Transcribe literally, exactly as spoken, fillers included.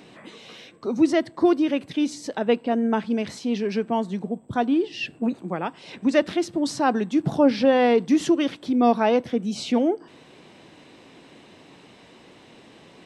Vous êtes co-directrice avec Anne-Marie Mercier, je, je pense, du groupe Pralige. Oui. Voilà. Vous êtes responsable du projet Du sourire qui mord à être édition.